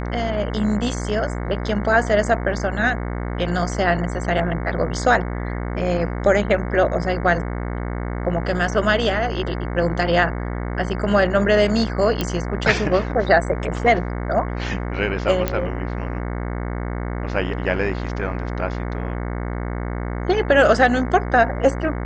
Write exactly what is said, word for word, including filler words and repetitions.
eh, indicios de quién pueda ser esa persona que no sea necesariamente algo visual. Eh, por ejemplo, o sea, igual como que me asomaría y, y preguntaría así como el nombre de mi hijo, y si escucho su voz, pues ya sé que es él, ¿no? Regresamos eh, a lo mismo, ¿no? O sea, ya, ya le dijiste dónde estás y todo. Sí, pero, o sea, no importa, es que